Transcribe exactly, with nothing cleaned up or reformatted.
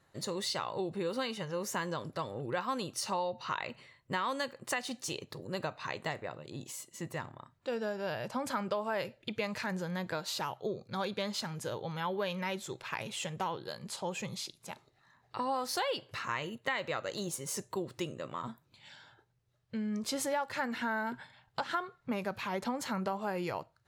出小物，比如说你选出三种动物，然后你抽牌，然后那个再去解读那个牌代表的意思，是这样吗？对对对，通常都会一边看着那个小物，然后一边想着我们要为那一组牌选到人抽讯息这样。哦，所以牌代表的意思是固定的吗？嗯，其实要看它呃，它每个牌通常都会有